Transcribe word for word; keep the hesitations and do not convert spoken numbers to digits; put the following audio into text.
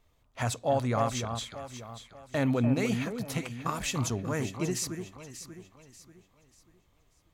has all the options. And when they have to take options away, it is